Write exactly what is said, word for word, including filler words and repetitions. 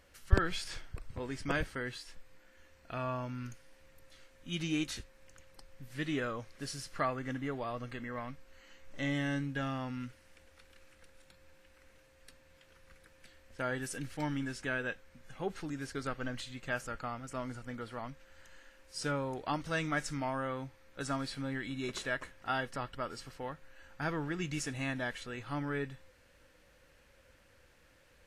First, well, at least my first um, E D H video. This is probably going to be a while, don't get me wrong. And um, sorry, just informing this guy that hopefully this goes up on M T G cast dot com as long as nothing goes wrong. So I'm playing my Tomorrow, a Zombies Familiar E D H deck. I've talked about this before. I have a really decent hand actually. Humrid,